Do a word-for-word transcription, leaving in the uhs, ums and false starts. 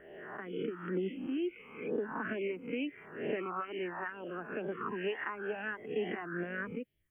ici, en été, je vais aller voir les arbres se retrouver ailleurs également.